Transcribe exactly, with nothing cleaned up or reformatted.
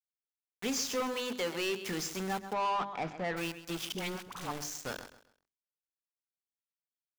Please show me the way to Singapore Accreditation Council.